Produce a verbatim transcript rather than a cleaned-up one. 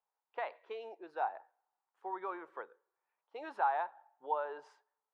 Okay, King Uzziah. Before we go even further, King Uzziah was